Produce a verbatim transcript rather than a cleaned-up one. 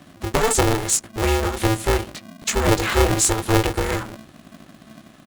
Basilisk ran off in fright, trying to hide himself underground.